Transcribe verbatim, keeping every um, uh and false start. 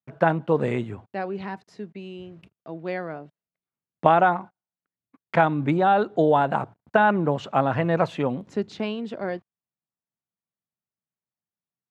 al tanto de ello. That we have to be aware of. Para cambiar o adaptarnos a la generación to change or